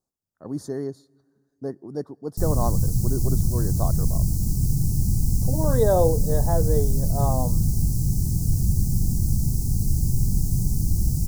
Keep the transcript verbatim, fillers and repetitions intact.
Are we serious? Nick, Nick, what's going on with this? What is, what is Florio talking about? Florio has a um,